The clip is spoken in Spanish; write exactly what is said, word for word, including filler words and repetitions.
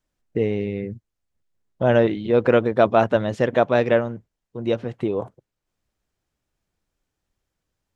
Sí. Bueno, yo creo que capaz también ser capaz de crear un, un día festivo.